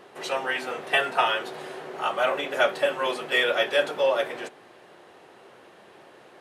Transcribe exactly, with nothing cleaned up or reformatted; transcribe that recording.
for some reason ten times. Um, I don't need to have ten rows of data identical. I can just